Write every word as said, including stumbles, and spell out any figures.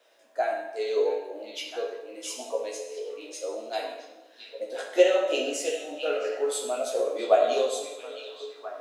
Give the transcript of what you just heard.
o con un chico que tiene cinco meses de experiencia o un año. Entonces creo que en ese punto el recurso humano se volvió valioso.